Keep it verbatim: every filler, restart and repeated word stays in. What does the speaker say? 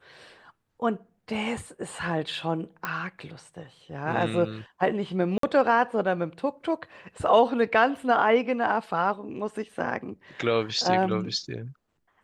Und das ist halt schon arg lustig, ja. Also, Mhm. halt nicht mit'm Motorrad, sondern mit'm Tuk-Tuk. Ist auch 'ne ganz 'ne eigene Erfahrung, muss ich sagen. Glaube ich dir, glaube Ähm ich dir.